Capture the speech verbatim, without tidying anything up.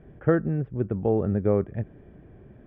Curtains with the bull and the goat.